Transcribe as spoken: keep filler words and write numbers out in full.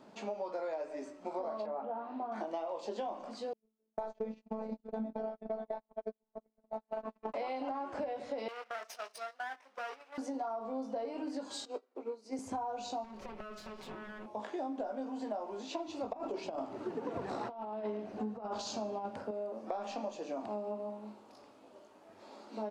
شما مادرای عزیز مبارک شما. نه آشه جان. نه که خیلی بچه جان من که در یه روزی نوروز در یه روزی روزی سرشان بچه جان آخی هم در همه روزی نوروزی چند چیزا برداشتم خیلی بخش شما که بخش ما چه جان